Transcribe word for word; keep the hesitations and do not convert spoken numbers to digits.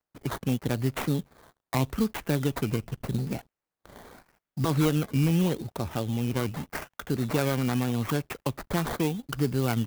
artystycznej tradycji, oprócz tego, co dotyczy mnie. Bowiem mnie ukochał mój rodzic, który działał na moją rzecz od czasu, gdy byłam